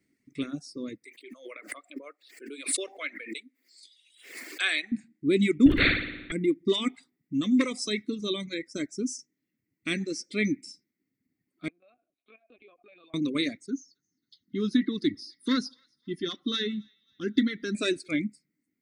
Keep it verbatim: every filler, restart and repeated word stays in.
class, so I think you know what I'm talking about. We're doing a four-point bending. And when you do that and you plot number of cycles along the x-axis and the strength and the strength that you apply along the y-axis, you will see two things. First, if you apply ultimate tensile strength,